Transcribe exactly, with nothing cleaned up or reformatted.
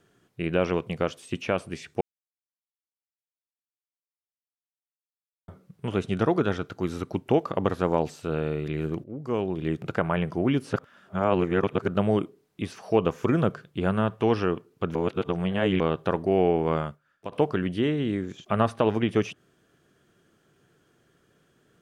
И даже вот, мне кажется, сейчас до сих пор, ну, то есть не дорога, даже такой закуток образовался, или угол, или такая маленькая улица, а Ла-Верота к одному из входов в рынок, и она тоже под вот это у меня и торгового потока людей, она стала выглядеть очень